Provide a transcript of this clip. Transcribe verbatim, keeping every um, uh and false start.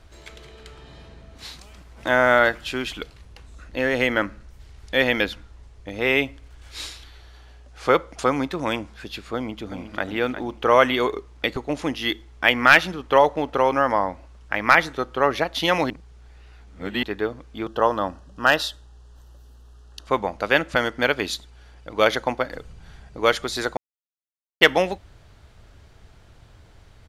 Uh, tschüss. Eu errei mesmo. Eu errei mesmo. Errei. Foi, foi muito ruim. Foi muito ruim. Ali eu, o troll... Eu, é que eu confundi a imagem do troll com o troll normal. A imagem do troll já tinha morrido. Entendeu? E o troll não. Mas... Foi bom. Tá vendo? Foi a minha primeira vez. Eu gosto de acompanhar... Eu gosto que vocês acompanhem. É bom...